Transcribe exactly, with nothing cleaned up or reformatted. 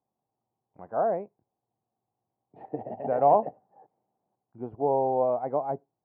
I'm like, all right. Is that all? He goes, well, uh, I go, I